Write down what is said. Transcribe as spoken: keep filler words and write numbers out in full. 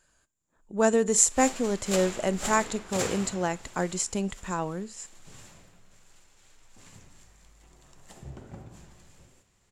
whether the speculative and practical intellect are distinct powers,